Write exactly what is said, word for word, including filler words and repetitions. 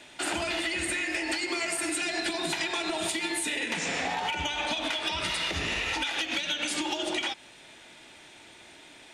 Wir sind in niemals in seinem Kopf immer noch vierzehn.